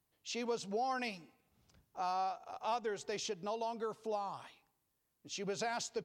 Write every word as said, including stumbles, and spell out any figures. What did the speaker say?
She was warning uh, others they should no longer fly. She was asked the